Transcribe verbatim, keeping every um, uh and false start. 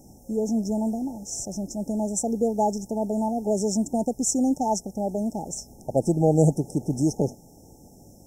E hoje em dia não dá mais. A gente não tem mais essa liberdade de tomar banho na lagoa. Às vezes a gente põe até piscina em casa para tomar banho em casa. A partir do momento que tu diz para